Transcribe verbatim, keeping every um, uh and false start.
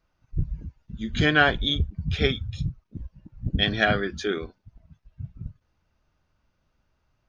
You cannot eat cake and have it too.